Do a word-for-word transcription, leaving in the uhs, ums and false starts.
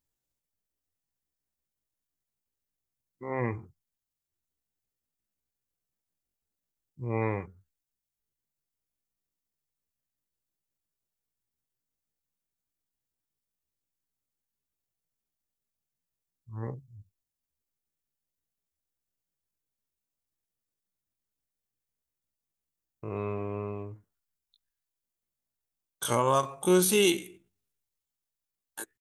Hmm, hmm. Hmm. Hmm. Kalau aku sih